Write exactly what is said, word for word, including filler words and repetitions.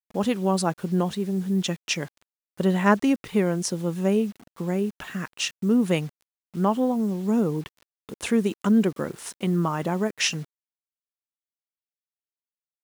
What it was I could not even conjecture, but it had the appearance of a vague grey patch moving, not along the road, but through the undergrowth in my direction.